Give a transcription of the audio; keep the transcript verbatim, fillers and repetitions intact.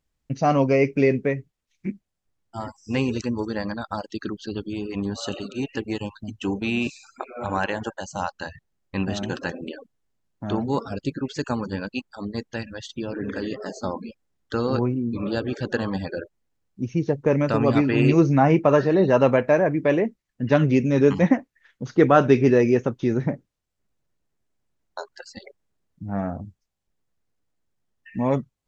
नुकसान हो गया एक प्लेन पे। हाँ नहीं, लेकिन वो भी रहेंगे ना, आर्थिक रूप से जब ये न्यूज़ चलेगी तब ये रहेगा कि जो भी हमारे यहाँ जो पैसा आता है, इन्वेस्ट हाँ। करता है इंडिया, तो हाँ। वो आर्थिक रूप से कम हो जाएगा कि हमने इतना इन्वेस्ट किया और इनका ये ऐसा हो गया। तो वही। इंडिया भी खतरे में है अगर। इसी चक्कर में तो तो हम यहाँ अभी पे। न्यूज ना ही पता चले ज्यादा बेटर है, अभी पहले जंग जीतने देते हम्म, हैं। उसके बाद देखी जाएगी ये सब चीजें। बात तो सही है। हाँ। और